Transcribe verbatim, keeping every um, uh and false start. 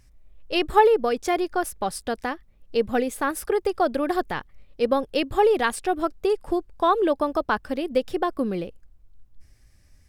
ଏଭଳି ବୈଚାରିକ ସ୍ପଷ୍ଟତା, ଏଭଳି ସାଂସ୍କୃତିକ ଦୃଢ଼ତା ଏବଂ ଏଭଳି ରାଷ୍ଟ୍ରଭକ୍ତି ଖୁବ୍ କମ୍ ଲୋକଙ୍କ ପାଖରେ ଦେଖିବାକୁ ମିଳେ ।